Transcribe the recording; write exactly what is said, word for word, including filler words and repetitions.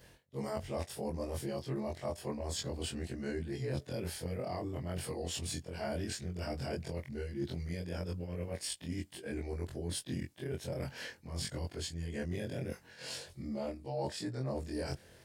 de här plattformarna, för jag tror de här plattformarna skapar så mycket möjligheter för alla, men för oss som sitter här just nu, det hade, det hade inte varit möjligt om media hade bara varit styrt eller monopolstyrt, det vill säga man skapar sin egen media nu. Men baksidan av det